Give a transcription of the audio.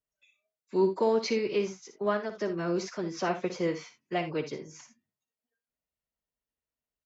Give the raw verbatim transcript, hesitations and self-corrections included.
Fukotu is one of the most conservative languages.